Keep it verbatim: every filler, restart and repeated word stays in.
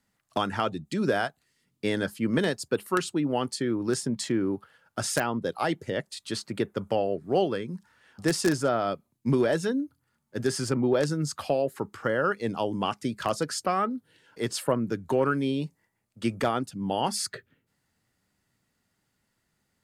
on how to do that in a few minutes. But first, we want to listen to a sound that I picked just to get the ball rolling. This is a muezzin. This is a muezzin's call for prayer in Almaty, Kazakhstan. It's from the Gorny Gigant Mosque.